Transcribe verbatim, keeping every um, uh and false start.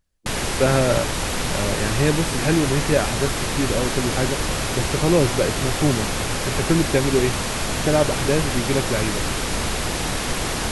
فيها آه، يعني هي بص الحلو ان هي فيها احداث كتير قوي كل حاجه، بس خلاص بقت مفهومه. انت كل اللي بتعمله ايه؟ بتلعب احداث وبيجيلك لعيبه.